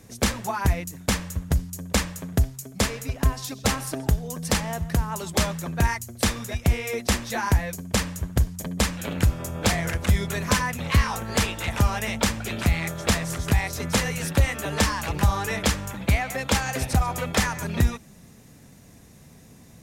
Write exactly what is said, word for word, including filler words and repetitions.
is too wide. Maybe I should buy some old tab collars. Welcome back to the age of jive. Where have you been hiding out lately, honey? You can't dress as flashy till you spend a lot of money. Everybody's talking about the new